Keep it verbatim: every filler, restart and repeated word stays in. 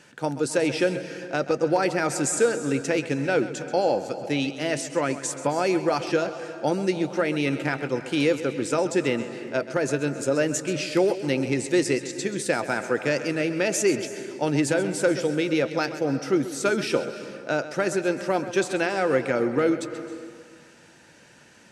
conversation, uh, but the White House has certainly taken note of the airstrikes by Russia on the Ukrainian capital Kiev that resulted in uh, President Zelensky shortening his visit to South Africa. In a message on his own social media platform, Truth Social, uh, President Trump just an hour ago wrote,